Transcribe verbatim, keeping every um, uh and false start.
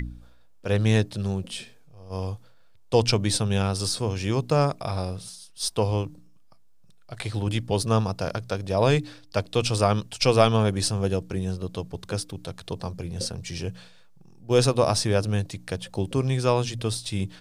premietnúť to, čo by som ja zo svojho života a z toho, akých ľudí poznám a tak, a tak ďalej, tak to čo, zauj- to, čo zaujímavé by som vedel priniesť do toho podcastu, tak to tam prinesem. Čiže bude sa to asi viac menej týkať kultúrnych záležitostí,